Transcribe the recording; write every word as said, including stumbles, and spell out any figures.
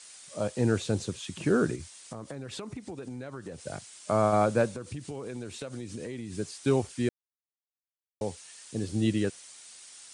uh, inner sense of security. Um, and there's some people that never get that, uh, that there are people in their seventies and eighties that still feel and is needy